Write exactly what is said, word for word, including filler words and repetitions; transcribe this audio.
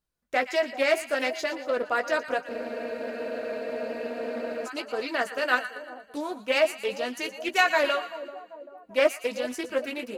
त्याचेर gas connection करपाच्या प्रक्रिया करिनासतनाच तूं गॅस एजन्सींत कित्याक आयलो? गॅस एजन्सी प्रतिनिधी